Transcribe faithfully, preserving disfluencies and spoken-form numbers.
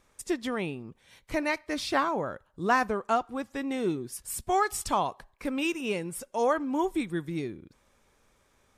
to dream. Connect the shower, lather up with the news, sports talk, comedians, or movie reviews.